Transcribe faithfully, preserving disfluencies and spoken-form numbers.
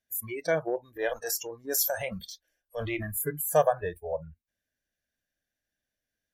Meter wurden während des Turniers verhängt, von denen fünf verwandelt wurden.